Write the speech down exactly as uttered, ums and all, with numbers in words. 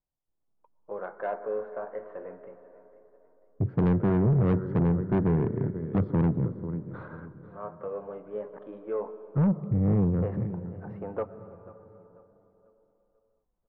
Por acá todo está excelente. Excelente, ¿no? Excelente de las orillas. No, todo muy bien. Aquí yo, Ok, ok. es- haciendo